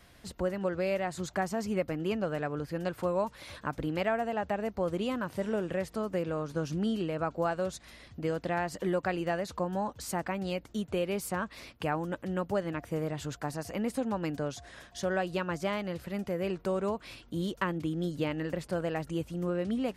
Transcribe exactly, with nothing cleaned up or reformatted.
pueden volver a sus casas y, dependiendo de la evolución del fuego, a primera hora de la tarde podrían hacerlo el resto de los dos mil evacuados de otras localidades como Sacanyet y Teresa, que aún no pueden acceder a sus casas. En estos momentos solo hay llamas ya en el Frente del Toro y Andinilla. En el resto de las diecinueve mil